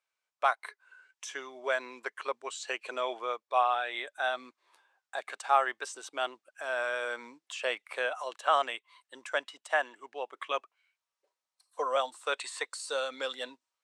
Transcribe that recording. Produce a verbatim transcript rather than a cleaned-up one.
back to when the club was taken over by um, a Qatari businessman, um, Sheikh Al Thani, in twenty ten, who bought the club for around thirty-six uh, million